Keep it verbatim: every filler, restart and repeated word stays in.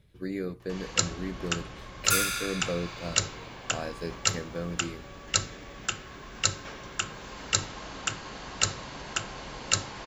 reopen and rebuild Campo by the Cambodian.